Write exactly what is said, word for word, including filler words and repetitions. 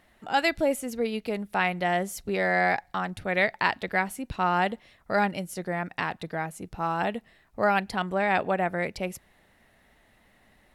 Other places where you can find us, we are on Twitter at Degrassi Pod. We're on Instagram at Degrassi Pod. We're on Tumblr at Whatever It Takes.